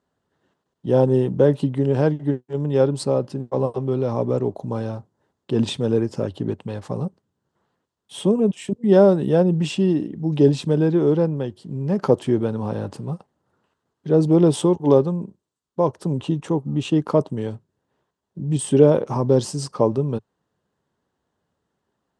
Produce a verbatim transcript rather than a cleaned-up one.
Yani belki günü her günümün yarım saatini falan böyle haber okumaya, gelişmeleri takip etmeye falan. Sonra düşündüm ya, yani bir şey, bu gelişmeleri öğrenmek ne katıyor benim hayatıma? Biraz böyle sorguladım. Baktım ki çok bir şey katmıyor. Bir süre habersiz kaldım.